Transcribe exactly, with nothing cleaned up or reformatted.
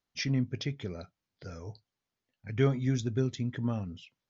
In particular, though, I don't use the built-in commands.